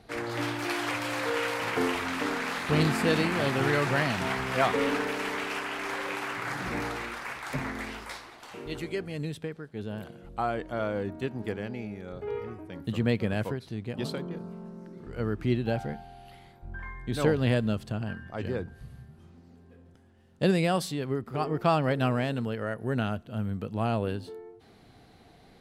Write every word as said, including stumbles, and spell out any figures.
Queen City of the Rio Grande. Yeah. Did you give me a newspaper? Because I, I uh, didn't get any uh, anything. Did you make an effort folks. to get yes, one? Yes, I did. A repeated effort? You no. certainly had enough time. I Jim. did. Anything else? Yeah, we're, ca we're calling right now randomly, or we're not, I mean, but Lyle is.